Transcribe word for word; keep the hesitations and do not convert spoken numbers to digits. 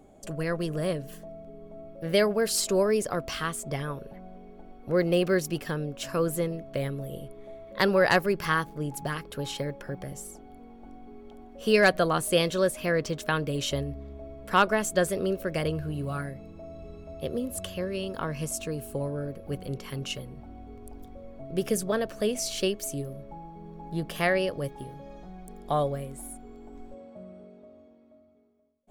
where we live. They're where stories are passed down, where neighbors become chosen family, and where every path leads back to a shared purpose. Here at the Los Angeles Heritage Foundation, progress doesn't mean forgetting who you are. It means carrying our history forward with intention. Because when a place shapes you, you carry it with you, always.